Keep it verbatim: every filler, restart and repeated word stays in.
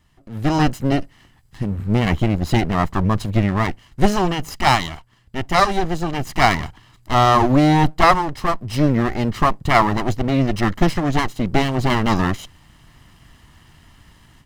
Vilnitskaya. Man, I can't even say it now after months of getting it right. Vilnitskaya. Natalia Vilnitskaya. Uh, with Donald Trump Junior in Trump Tower. That was the meeting that Jared Kushner was at, Steve Bannon was at, and others.